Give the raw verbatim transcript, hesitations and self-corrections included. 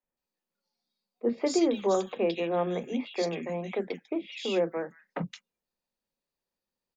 The city is located on the eastern bank of the Fish River.